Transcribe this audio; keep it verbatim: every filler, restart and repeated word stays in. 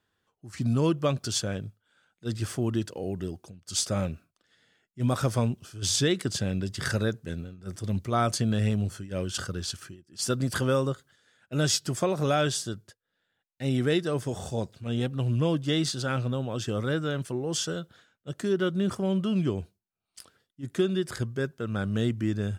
hoef je nooit bang te zijn dat je voor dit oordeel komt te staan. Je mag ervan verzekerd zijn dat je gered bent en dat er een plaats in de hemel voor jou is gereserveerd. Is dat niet geweldig? En als je toevallig luistert en je weet over God, maar je hebt nog nooit Jezus aangenomen als je redder en verlosser, dan kun je dat nu gewoon doen, joh. Je kunt dit gebed met mij meebidden